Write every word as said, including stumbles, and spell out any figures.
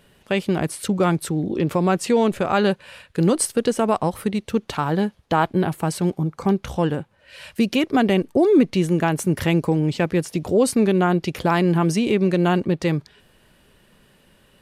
als Zugang zu Informationen für alle. Genutzt wird es aber auch für die totale Datenerfassung und Kontrolle. Wie geht man denn um mit diesen ganzen Kränkungen? Ich habe jetzt die großen genannt, die kleinen haben Sie eben genannt mit dem